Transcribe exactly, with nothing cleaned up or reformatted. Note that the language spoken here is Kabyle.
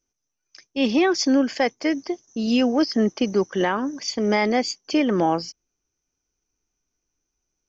Ihi snulfant-d yiwet n tiddukkla, semman-as Tilmuz.